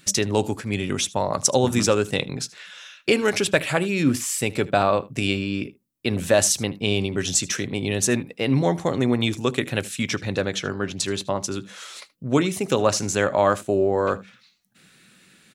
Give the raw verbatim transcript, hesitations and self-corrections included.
in local community response, all of these other things. In retrospect, how do you think about the investment in emergency treatment units? And, and more importantly, when you look at kind of future pandemics or emergency responses, what do you think the lessons there are for